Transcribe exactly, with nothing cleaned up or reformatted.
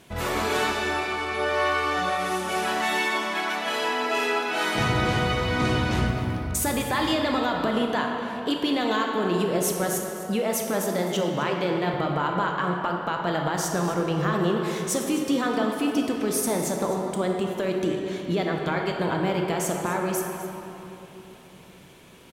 Sa detalye ng mga balita, ipinangako ni U S Pres- U S President Joe Biden na bababa ang pagpapalabas ng maruming hangin sa fifty hanggang fifty-two percent sa taong twenty thirty. Yan ang target ng Amerika sa Paris